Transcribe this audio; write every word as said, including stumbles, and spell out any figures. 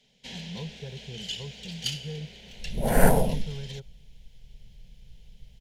and most dedicated hosts and D Js. Also radio